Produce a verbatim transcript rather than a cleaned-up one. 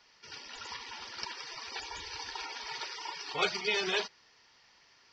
Once again, this